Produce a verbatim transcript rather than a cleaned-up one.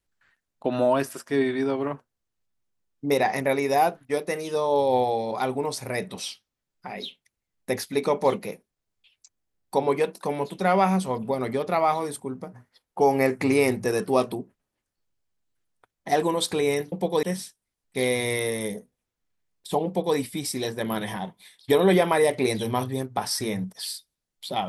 como estas que he vivido, bro. Mira, en realidad yo he tenido algunos retos ahí. Te explico por qué. Como yo, como tú trabajas, o bueno, yo trabajo, disculpa, con el cliente de tú a tú. Hay algunos clientes un poco difíciles que son un poco difíciles de manejar. Yo no lo llamaría clientes, más bien pacientes, ¿sabes?